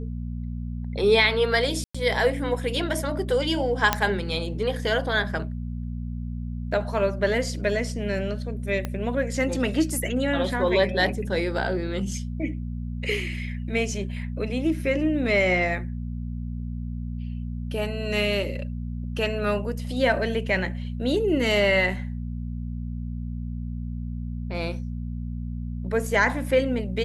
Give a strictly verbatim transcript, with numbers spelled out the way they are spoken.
يعني ماليش قوي في المخرجين، بس ممكن تقولي وهخمن، يعني اديني اختيارات وانا هخمن. طب خلاص، بلاش بلاش ن- ندخل في, في المخرج، عشان انت ما تجيش ماشي. تسأليني وانا مش خلاص عارفة والله طلعتي اجاوبك. طيبة قوي، ماشي. ماشي. قوليلي فيلم آه، كان آه، كان موجود فيه، اقول لك انا مين. آه، ايه. بصي، عارفة فيلم البي